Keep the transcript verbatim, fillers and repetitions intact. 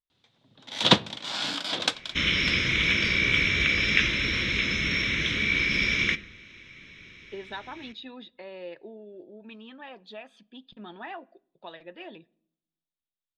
Exatamente. O, é, o, o menino é Jesse Pinkman, não é o, o colega dele?